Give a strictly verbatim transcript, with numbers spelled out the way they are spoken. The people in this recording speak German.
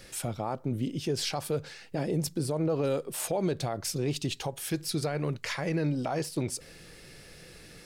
verraten, wie ich es schaffe, ja insbesondere vormittags richtig topfit zu sein und keinen Leistungs